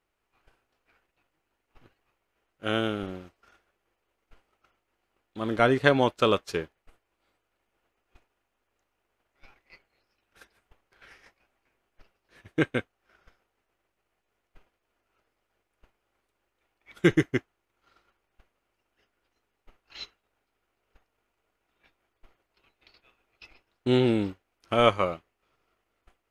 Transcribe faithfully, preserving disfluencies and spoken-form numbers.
হ্যাঁ, মানে গাড়ি খায় মদ চালাচ্ছে। হুম, হ্যাঁ হ্যাঁ।